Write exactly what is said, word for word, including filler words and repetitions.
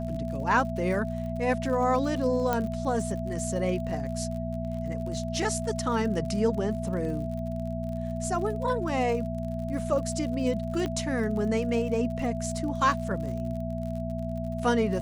happened to go out there after our little unpleasantness at Apex, and it was just the time the deal went through. So in one way, your folks did me a good turn when they made Apex too hot for me. Funny to